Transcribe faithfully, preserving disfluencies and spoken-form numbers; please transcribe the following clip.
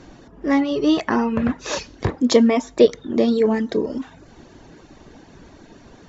Like maybe um gymnastic, then you want to